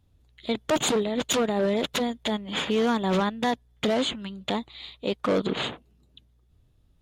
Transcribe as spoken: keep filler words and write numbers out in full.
Es popular por haber pertenecido a la banda thrash metal Exodus.